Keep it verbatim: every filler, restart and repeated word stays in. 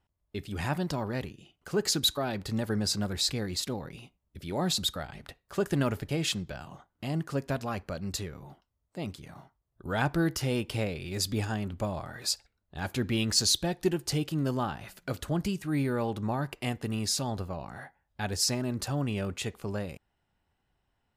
If you haven't already, click subscribe to never miss another scary story. If you are subscribed, click the notification bell, and click that like button too. Thank you. Rapper Tay K is behind bars after being suspected of taking the life of twenty-three-year-old Mark Anthony Saldivar at a San Antonio Chick-fil-A.